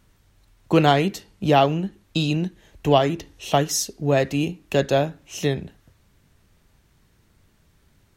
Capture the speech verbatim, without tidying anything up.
Gwnaed, iawn, un, dwaed, llais, wedi, gyda, llyn.